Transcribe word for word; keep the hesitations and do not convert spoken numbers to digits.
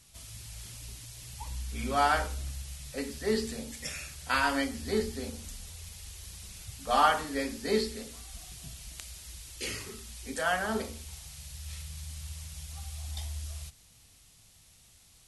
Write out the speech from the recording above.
You are existing. I am existing. God is existing eternally.